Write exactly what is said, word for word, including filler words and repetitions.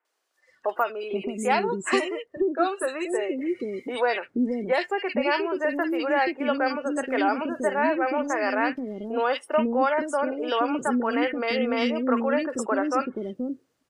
o familiarizados, ¿cómo se dice? Y bueno, ya después que tengamos esta figura aquí, lo que vamos a hacer, que lo vamos a cerrar, vamos a agarrar nuestro corazón y lo vamos a poner medio y medio. Procuren que su corazón